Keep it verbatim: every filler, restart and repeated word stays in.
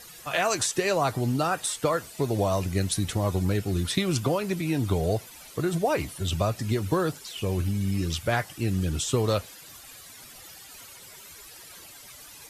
Uh, Alex Stalock will not start for the Wild against the Toronto Maple Leafs. He was going to be in goal, but his wife is about to give birth, so he is back in Minnesota.